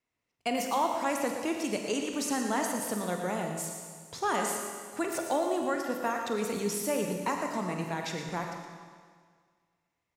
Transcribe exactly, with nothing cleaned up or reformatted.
And is all priced at fifty to eighty percent less than similar brands. Plus, Quince only works with factories that use safe and ethical manufacturing practices.